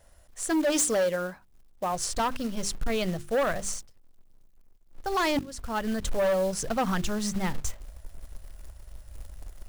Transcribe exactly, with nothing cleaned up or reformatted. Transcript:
Some days later, while stalking his prey in the forest, the lion was caught in the toils of a hunter's net.